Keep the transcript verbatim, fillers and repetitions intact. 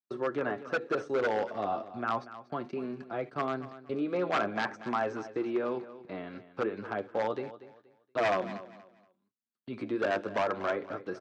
we're going to click this little uh, mouse pointing icon, and you may want to maximize this video and put it in high quality. Um, you could do that at the bottom right of this